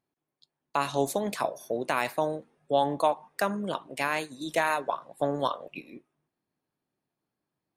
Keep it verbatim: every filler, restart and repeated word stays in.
八號風球好大風，旺角金林街依家橫風橫雨